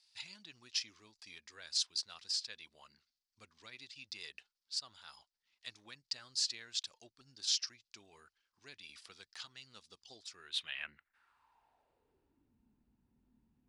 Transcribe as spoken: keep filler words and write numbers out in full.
The hand in which he wrote the address was not a steady one, but write it he did, somehow, and went downstairs to open the street door, ready for the coming of the poulterer's man.